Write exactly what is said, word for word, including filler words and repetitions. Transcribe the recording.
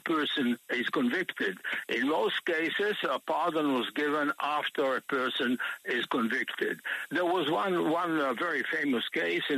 person is convicted. In most cases, a pardon was given after a person is convicted. There was one, one uh, very famous case in